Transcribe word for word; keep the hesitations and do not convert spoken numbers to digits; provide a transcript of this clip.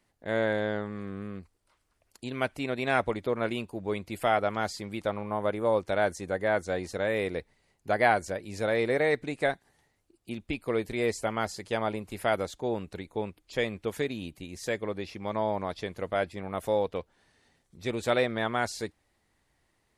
Ehm... Il Mattino di Napoli, torna l'incubo intifada, Hamas invitano una nuova rivolta, razzi da Gaza, Israele, da Gaza, Israele replica. Il Piccolo di Trieste, Hamas chiama all'intifada, scontri con cento feriti. Il Secolo diciannove, a centropagina una foto, Gerusalemme, Hamas